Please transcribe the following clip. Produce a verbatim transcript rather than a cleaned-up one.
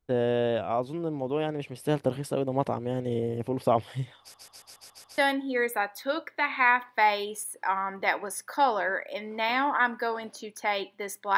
آه، اظن الموضوع يعني مش مستاهل ترخيص قوي، ده مطعم يعني فول وطعمية. Done here is I took the half face um, that was color, and now I'm going to take this black